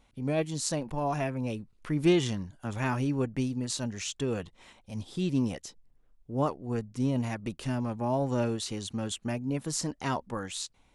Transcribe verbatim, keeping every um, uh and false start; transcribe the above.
Imagine Saint Paul having a prevision of how he would be misunderstood and heeding it. What would then have become of all those his most magnificent outbursts